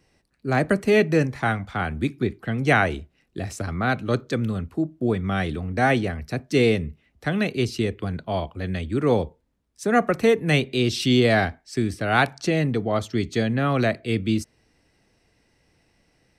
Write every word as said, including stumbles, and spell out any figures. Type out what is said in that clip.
หลายประเทศเดินทางผ่านวิกฤตครั้งใหญ่และสามารถลดจำนวนผู้ป่วยใหม่ลงได้อย่างชัดเจนทั้งในเอเชียตะวันออกและในยุโรปสำหรับประเทศในเอเชียสื่อสหรัฐเช่น The Wall Street Journal และ เอ บี ซี